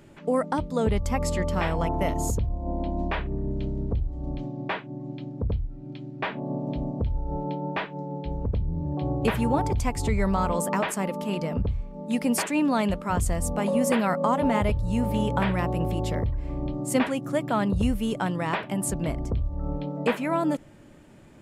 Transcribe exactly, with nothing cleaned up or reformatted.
or upload a texture tile like this. If you want to texture your models outside of K D I M, you can streamline the process by using our automatic U V unwrapping feature. Simply click on U V Unwrap and submit. If you're on the